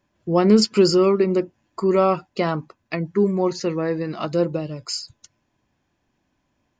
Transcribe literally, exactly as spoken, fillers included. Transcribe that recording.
One is preserved in the Curragh camp and two more survive in other barracks.